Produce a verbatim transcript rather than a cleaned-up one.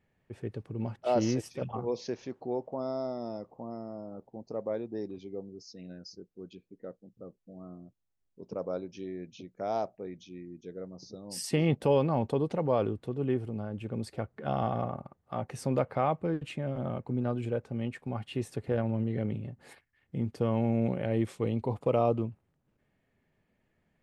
Foi feita por uma Ah, você artista. ficou, você ficou com a, com a, com o trabalho deles, digamos assim, né? Você pôde ficar com, o tra- com a- o trabalho de, de capa e de diagramação, tudo. Sim, to, não, todo o trabalho, todo o livro, né? Digamos que a, a, a questão da capa eu tinha combinado diretamente com uma artista que é uma amiga minha. Então, aí foi incorporado